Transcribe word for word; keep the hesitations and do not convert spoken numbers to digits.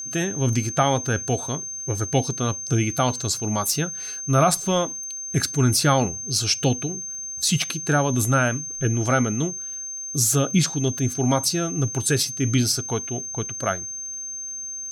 в дигиталната епоха, в епохата на дигиталната трансформация, нараства експоненциално, защото всички трябва да знаем едновременно за изходната информация на процесите и бизнеса, който, който правим.